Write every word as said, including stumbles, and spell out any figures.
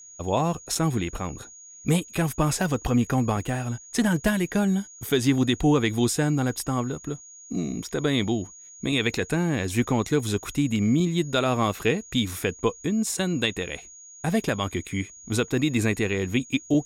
avoir sans vous les prendre. Mais quand vous pensez à votre premier compte bancaire, tu sais, dans le temps à l'école, là, vous faisiez vos dépôts avec vos scènes dans la petite enveloppe. Là. Hum, c'était bien beau. Mais avec le temps, à ce vieux compte-là vous a coûté des milliers de dollars en frais, puis vous ne faites pas une scène d'intérêt. Avec la Banque Q, vous obtenez des intérêts élevés et aucun